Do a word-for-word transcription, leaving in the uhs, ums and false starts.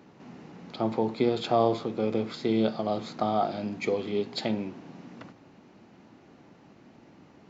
Kam Fook Charles and Georgette Chen